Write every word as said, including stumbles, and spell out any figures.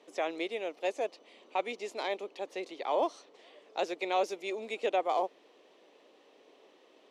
sozialen Medien und Presse habe ich diesen Eindruck tatsächlich auch. Also genauso wie umgekehrt aber auch